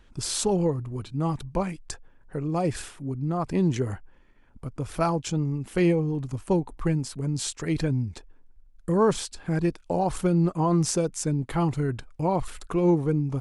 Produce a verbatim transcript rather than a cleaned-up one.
The sword would not bite, her life would not injure, but the falchion failed the folk-prince when straitened. Erst had it often onsets encountered, oft cloven the